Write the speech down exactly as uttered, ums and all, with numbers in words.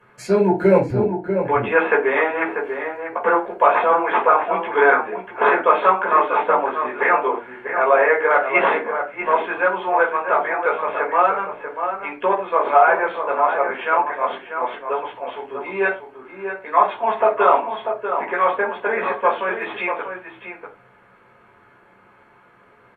Ação no campo. no campo. Bom dia, C B N. C B N. A preocupação está muito grande. A situação que nós estamos vivendo, ela é gravíssima. Nós fizemos um levantamento essa semana em todas as áreas da nossa região, que nós, nós damos consultoria, e nós constatamos que nós temos três situações distintas.